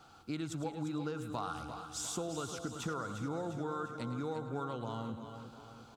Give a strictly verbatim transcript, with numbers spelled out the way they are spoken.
It is what we live by. Sola Scriptura, your word and your word alone.